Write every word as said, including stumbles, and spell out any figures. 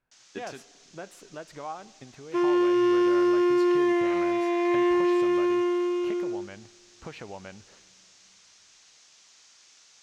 Yes, a, let's let's go out into a hallway where there are like these security cameras and push somebody, kick a woman, push a woman,